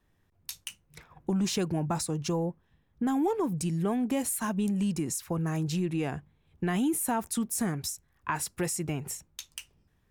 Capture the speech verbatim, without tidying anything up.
Olusegun Obasanjo na one of the longest serving leaders for Nigeria. Na him serve two terms as president.